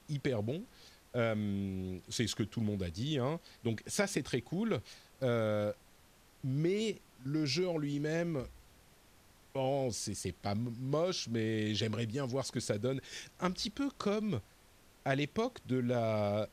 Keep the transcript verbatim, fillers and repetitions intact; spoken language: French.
hyper bon. Euh, c'est ce que tout le monde a dit, hein. Donc ça c'est très cool, euh, mais le jeu en lui-même, bon, c'est, c'est pas moche, mais j'aimerais bien voir ce que ça donne. Un petit peu comme à l'époque de la